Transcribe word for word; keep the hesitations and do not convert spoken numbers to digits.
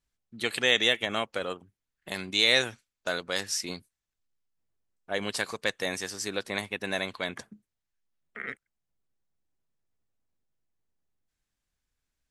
Yo creería que no, pero en diez tal vez sí. Hay mucha competencia, eso sí lo tienes que tener en cuenta.